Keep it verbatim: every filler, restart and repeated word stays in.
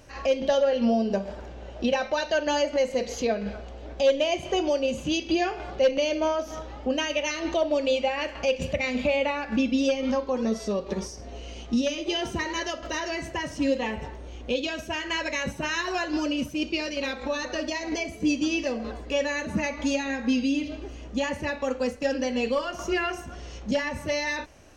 en todo el mundo. Irapuato no es la excepción. En este municipio tenemos una gran comunidad extranjera viviendo con nosotros. Y ellos han adoptado esta ciudad. Ellos han abrazado al municipio de Irapuato y han decidido quedarse aquí a vivir, ya sea por cuestión de negocios, ya sea